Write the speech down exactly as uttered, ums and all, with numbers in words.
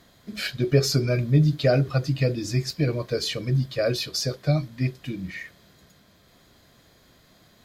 De personnel médical pratiqua des expérimentations médicales sur certains détenus.